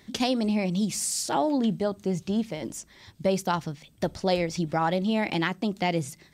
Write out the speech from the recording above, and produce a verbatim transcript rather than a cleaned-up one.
He came in here and he solely built this defense based off of the players he brought in here, and I think that is